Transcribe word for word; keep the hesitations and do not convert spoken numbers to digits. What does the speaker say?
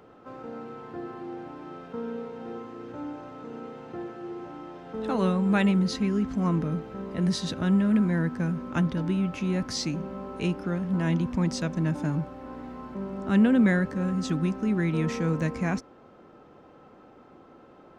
Hello, my name is Haley Palumbo, and this is Unknown America on W G X C, Acra ninety point seven F M. Unknown America is a weekly radio show that casts